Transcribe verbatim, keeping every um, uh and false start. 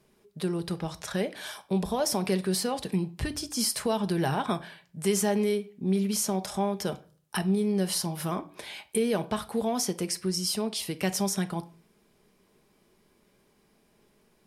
de l'autoportrait, on brosse en quelque sorte une petite histoire de l'art des années mille huit cent trente à mille neuf cent vingt, et en parcourant cette exposition qui fait quatre cent cinquante